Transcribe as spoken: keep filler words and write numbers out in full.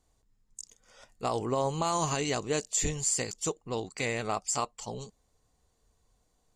流浪貓喺又一村石竹路嘅垃圾桶